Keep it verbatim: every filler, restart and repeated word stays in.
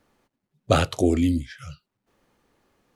بدقولی میشن.